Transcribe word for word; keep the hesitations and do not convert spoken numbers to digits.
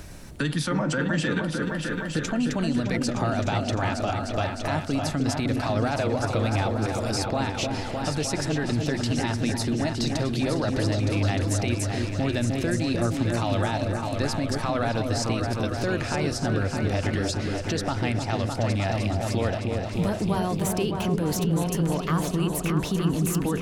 Thank you so much. I appreciate it. The twenty twenty Olympics are about to wrap up, but athletes from the state of Colorado are going out with a splash. Of the six hundred thirteen athletes who went to Tokyo representing the United States, more than thirty are from Colorado. This makes Colorado the state with the third highest number of competitors, just behind California and Florida. But while the state can boast multiple athletes competing in sports